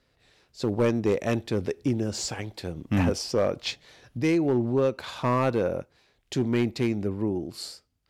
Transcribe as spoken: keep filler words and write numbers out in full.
So when they enter the inner sanctum mm. as such, they will work harder to maintain the rules.